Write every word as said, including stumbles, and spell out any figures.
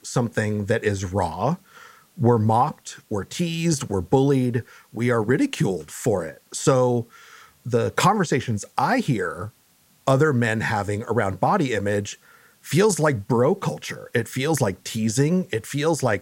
something that is raw, we're mocked, we're teased, we're bullied, we are ridiculed for it. So the conversations I hear other men having around body image feels like bro culture. It feels like teasing. It feels like